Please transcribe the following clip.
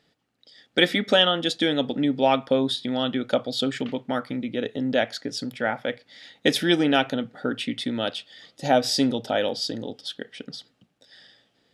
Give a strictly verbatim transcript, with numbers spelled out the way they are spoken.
But if you plan on just doing a new blog post, you want to do a couple social bookmarking to get it indexed, get some traffic, it's really not going to hurt you too much to have single titles, single descriptions.